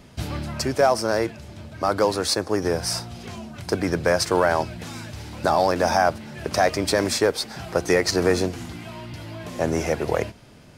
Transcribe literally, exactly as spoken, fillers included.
two thousand eight, my goals are simply this: to be the best around. Not only to have the tag team championships, but the X division and the heavyweight.